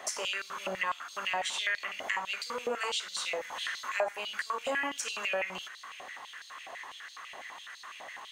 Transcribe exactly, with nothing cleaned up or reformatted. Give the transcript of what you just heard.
stay in a, in a shared and amicable relationship have been co-parenting their needs.